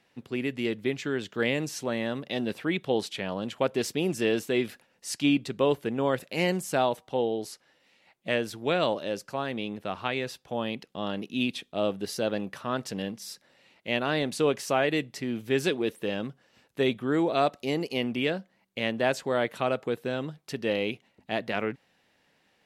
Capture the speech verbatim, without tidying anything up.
completed the Adventurers Grand Slam and the Three Poles Challenge. What this means is they've skied to both the North and South Poles, as well as climbing the highest point on each of the seven continents. And I am so excited to visit with them. They grew up in India, and that's where I caught up with them today at Dowdle.